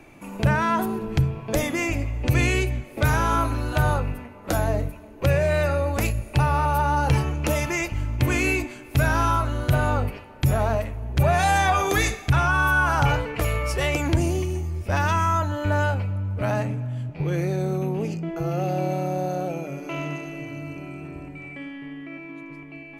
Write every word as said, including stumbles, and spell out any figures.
Now, baby, we found love right where we are. Baby, we found love right where we are. Say we found love right where we are.